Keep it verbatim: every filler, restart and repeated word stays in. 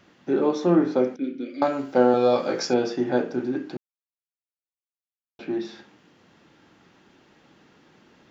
It also reflected the unparalleled access he had to the to countries.